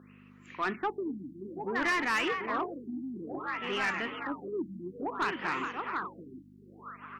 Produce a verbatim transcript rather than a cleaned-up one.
कौन सा भूरा राइस और